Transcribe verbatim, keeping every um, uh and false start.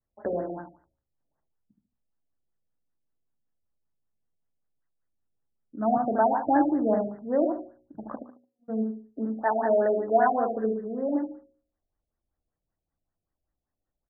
pena. Nossa, bastante gente, viu? Então é legal outro dia.